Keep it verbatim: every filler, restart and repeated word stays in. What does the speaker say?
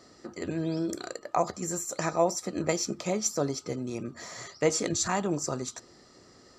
ähm, auch dieses Herausfinden, welchen Kelch soll ich denn nehmen? Welche Entscheidung soll ich